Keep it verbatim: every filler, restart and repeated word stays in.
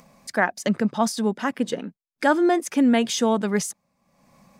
scraps and compostable packaging, governments can make sure the